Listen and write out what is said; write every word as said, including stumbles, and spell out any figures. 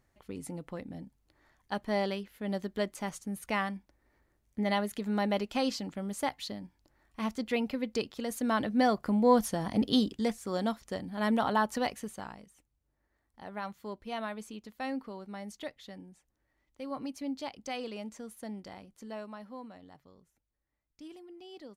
freezing appointment. Up early for another blood test and scan. And then I was given my medication from reception. I have to drink a ridiculous amount of milk and water and eat little and often, and I'm not allowed to exercise. At around four p.m. I received a phone call with my instructions. They want me to inject daily until Sunday to lower my hormone levels. Dealing with needles